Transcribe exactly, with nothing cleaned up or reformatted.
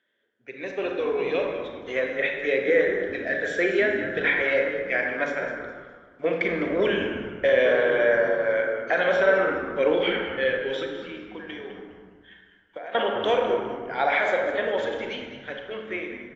بالنسبة للضروريات، هي الاحتياجات الأساسية في الحياة. يعني مثلا ممكن نقول آه أنا مثلا بروح آه وظيفتي كل يوم، فأنا مضطر على حسب مكان وظيفتي دي هتكون فين.